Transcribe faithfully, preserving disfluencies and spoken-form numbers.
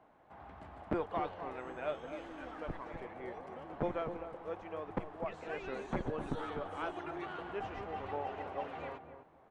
Bill Cox running everything. That, that's complicated here. Both out, let you know the people watching this or people in this video, I would read from this is from the ball.